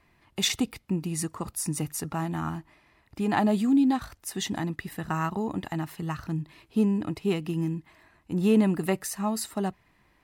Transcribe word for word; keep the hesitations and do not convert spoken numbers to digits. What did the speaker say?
erstickten diese kurzen Sätze beinahe, die in einer Juninacht zwischen einem Pifferaro und einer Felachen hin und her gingen, in jenem Gewächshaus voller